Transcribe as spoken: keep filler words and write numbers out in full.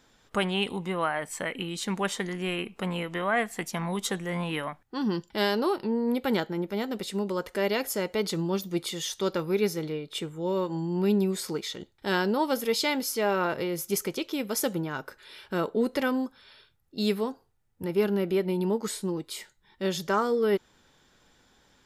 по ней убивается. И чем больше людей по ней убивается, тем лучше для нее. Угу. Э, ну, непонятно, непонятно, почему была такая реакция. Опять же, может быть, что-то вырезали, чего мы не услышали. Э, но возвращаемся с дискотеки в особняк. Э, утром Иво, наверное, бедный, не мог уснуть, ждал